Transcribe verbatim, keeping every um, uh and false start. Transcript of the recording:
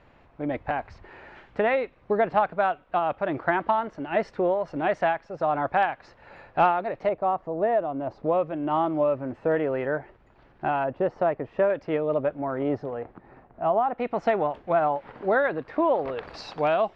We make packs. Today we're going to talk about uh, putting crampons and ice tools and ice axes on our packs. Uh, I'm going to take off the lid on this woven, non-woven thirty liter uh, just so I can show it to you a little bit more easily. A lot of people say, well, well, where are the tool loops? Well,